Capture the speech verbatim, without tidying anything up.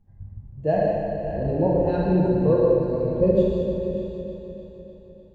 Deck, and then what would happen is the boat is going to pitch